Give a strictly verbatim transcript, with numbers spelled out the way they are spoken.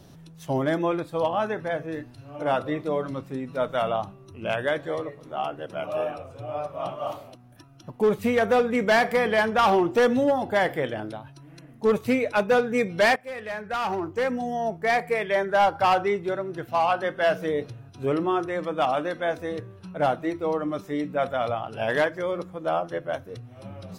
सोने मुल सवाह दे पैसे राती तोड़ मसीत दा ताला लै गए चोर खुदा दे पैसे। कुर्सी अदल दी बह के लैंदा हुण ते मूंहों कह के लैंदा, कुर्सी अदल दी बह के लैंदा हुण ते मूंहों कह के लैंदा। कादी जुर्म जफा दे पैसे जुल्मां दे वधा दे पैसे राती तोड़ मसीत दा ताला लै गए चोर खुदा दे पैसे।